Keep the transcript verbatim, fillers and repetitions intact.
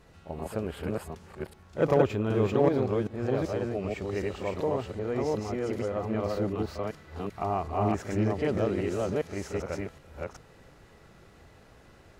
полноценный шлем. Это очень надежный озер, не зря с помощью крепких швартовок, независимо от типа и размера судна. А в английском языке даже есть присказка.